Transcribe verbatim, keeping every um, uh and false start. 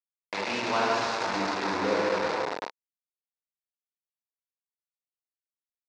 He wants you to learn.